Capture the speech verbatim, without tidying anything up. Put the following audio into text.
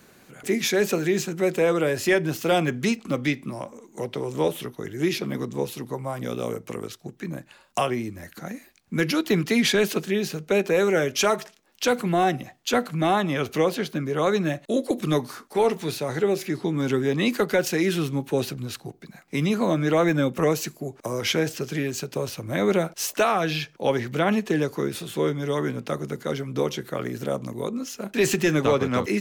Tih šesto trideset pet eura je s jedne strane bitno, bitno, gotovo dvostruko ili više nego dvostruko manje od ove prve skupine, ali i neka je. Međutim, tih šesto trideset pet eura je čak, čak manje, čak manje od prosječne mirovine ukupnog korpusa hrvatskih umirovljenika kad se izuzmu posebne skupine. I njihova mirovina je u prosjeku šesto trideset osam eura. Staž ovih branitelja koji su svoju mirovinu, tako da kažem, dočekali iz radnog odnosa, trideset jedna godina. I